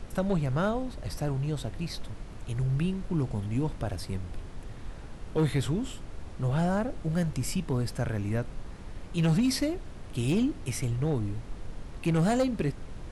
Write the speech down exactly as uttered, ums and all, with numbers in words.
Estamos llamados a estar unidos a Cristo, en un vínculo con Dios para siempre. Hoy Jesús nos va a dar un anticipo de esta realidad y nos dice que Él es el novio, que nos da la, impre-